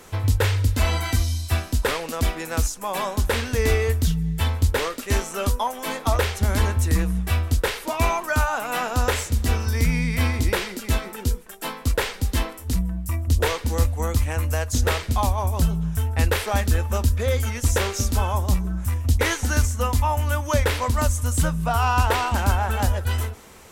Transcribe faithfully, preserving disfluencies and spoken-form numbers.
Grown up in a small village, work is the only alternative for us to live. Work, work, work, and that's not all. And Friday the pay is so small. Is this the only way for us to survive?